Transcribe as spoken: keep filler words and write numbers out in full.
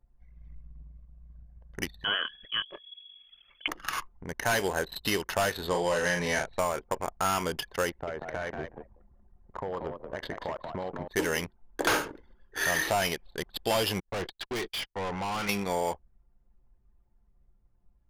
Pretty smart. And the cable has steel traces all the way around the outside. It's proper armoured three-phase cable. Cords are actually quite small considering. So I'm saying it's explosion-proof switch for a mining or